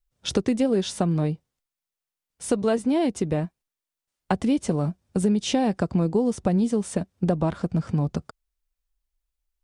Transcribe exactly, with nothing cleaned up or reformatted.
Что ты делаешь со мной? Соблазняю тебя, ответила, замечая, как мой голос понизился до бархатных ноток.